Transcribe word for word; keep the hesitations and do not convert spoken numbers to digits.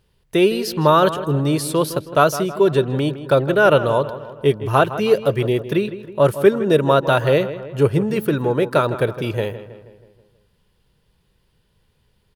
तेईस मार्च उन्नीस सौ सत्तासी को जन्मी कंगना रनौत एक भारतीय अभिनेत्री और फ़िल्म निर्माता हैं जो हिंदी फ़िल्मों में काम करती हैं।